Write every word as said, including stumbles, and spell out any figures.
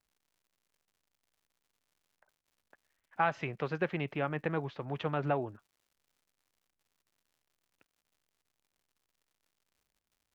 Ah, sí, entonces definitivamente me gustó mucho más la uno.